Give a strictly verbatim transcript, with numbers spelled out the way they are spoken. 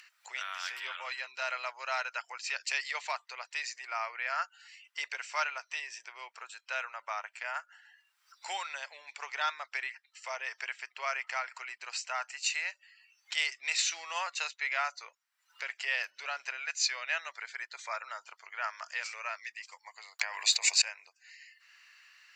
Quindi ah, se io voglio andare a lavorare da qualsiasi... Cioè io ho fatto la tesi di laurea e per fare la tesi dovevo progettare una barca con un programma per, il fare, per effettuare i calcoli idrostatici che nessuno ci ha spiegato, perché durante le lezioni hanno preferito fare un altro programma e allora mi dico, ma cosa cavolo sto facendo?